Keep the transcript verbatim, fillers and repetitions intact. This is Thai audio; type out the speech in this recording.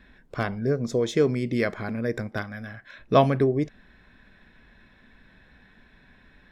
ผ่านเรื่องโซเชียลมีเดียผ่านอะไรต่างๆนานาลองมาดูวิ